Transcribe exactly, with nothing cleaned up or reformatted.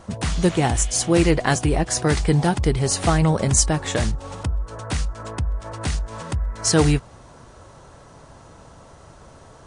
The guests waited as the expert conducted his final inspection. So we've